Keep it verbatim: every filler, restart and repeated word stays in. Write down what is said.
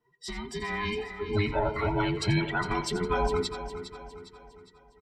So today we are going to talk about